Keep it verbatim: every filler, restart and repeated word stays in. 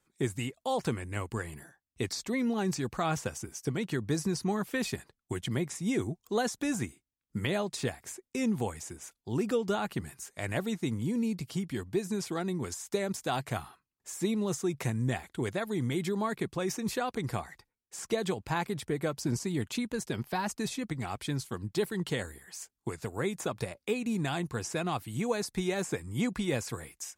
is the ultimate no-brainer. It streamlines your processes to make your business more efficient, which makes you less busy. Mail checks, invoices, legal documents, and everything you need to keep your business running with Stamps dot com. Seamlessly connect with every major marketplace and shopping cart. Schedule package pickups and see your cheapest and fastest shipping options from different carriers. With rates up to eighty-nine percent off U S P S and U P S rates.